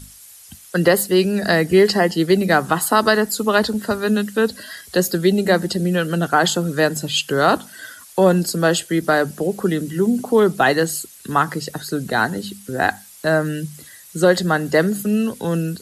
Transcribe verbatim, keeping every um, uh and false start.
Und deswegen äh, gilt halt, je weniger Wasser bei der Zubereitung verwendet wird, desto weniger Vitamine und Mineralstoffe werden zerstört. Und zum Beispiel bei Brokkoli und Blumenkohl, beides mag ich absolut gar nicht, ähm, sollte man dämpfen und